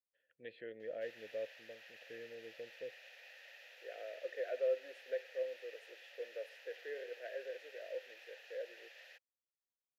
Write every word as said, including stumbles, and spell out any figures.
Nicht irgendwie eigene Datenbanken kreieren oder sonst was. Ja, okay, also dieses Slack-Throw und so, das ist schon das, der schwerere Teil. Also es ist ja auch nicht sehr schwer, diese